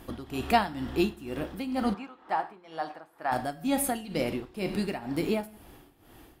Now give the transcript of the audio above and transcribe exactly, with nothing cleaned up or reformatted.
modo che i camion e i tir vengano dirottati nell'altra strada, via San Liberio, che è più grande e ha